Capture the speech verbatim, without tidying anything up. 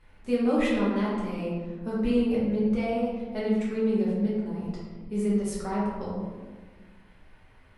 The emotion on that day of being at midday and of dreaming of midnight is indescribable.